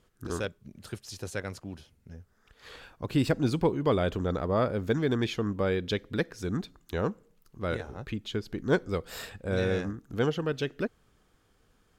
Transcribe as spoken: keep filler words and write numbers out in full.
Ja. Deshalb trifft sich das ja ganz gut. Nee. Okay, ich habe eine super Überleitung dann aber. Wenn wir nämlich schon bei Jack Black sind, ja, weil ja. Peaches, ne, so. Ähm, nee. Wenn wir schon bei Jack Black